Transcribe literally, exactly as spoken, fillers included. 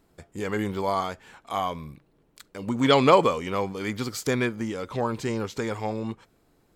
Yeah, maybe in July. Um, and we, we don't know, though. You know, they just extended the uh, quarantine or stay at home